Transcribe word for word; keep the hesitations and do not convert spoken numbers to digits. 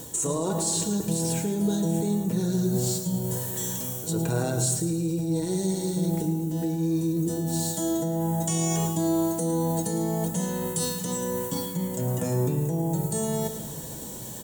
Thought slips through my fingers as I pass the egg and beans.